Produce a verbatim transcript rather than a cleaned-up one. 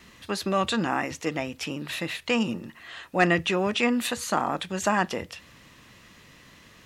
It was modernised in eighteen fifteen, when a Georgian facade was added.